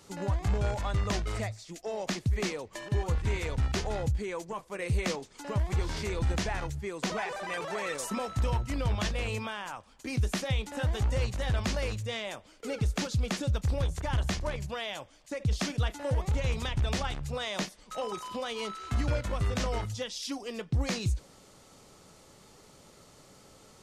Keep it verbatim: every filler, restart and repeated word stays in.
Want more? Unload text, you all can feel. Raw deal, you all peel, run for the hills, run for your shield, the battlefields, blasting their wheels. Smoke dog, you know my name, I'll be the same till the day that I'm laid down. Niggas push me to the point, gotta spray round. Take a street like for a game, acting like clowns. Always playing, you ain't busting off, just shooting the breeze.